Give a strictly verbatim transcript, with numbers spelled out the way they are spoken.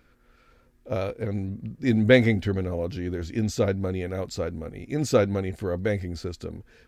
Uh, and in banking terminology, there's inside money and outside money. Inside money for a banking system